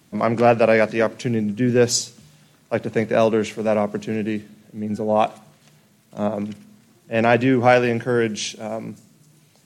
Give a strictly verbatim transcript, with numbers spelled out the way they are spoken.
I'm glad that I got the opportunity to do this. I'd like to thank the elders for that opportunity. It means a lot. Um, and I do highly encourage um,